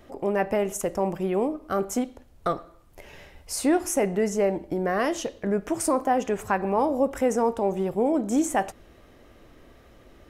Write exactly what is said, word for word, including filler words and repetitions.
On appelle cet embryon un type un. Sur cette deuxième image, le pourcentage de fragments représente environ dix à